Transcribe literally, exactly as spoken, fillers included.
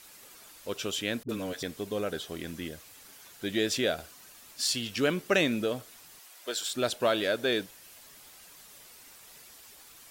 ochocientos, novecientos dólares hoy en día. Entonces yo decía, si yo emprendo, pues las probabilidades de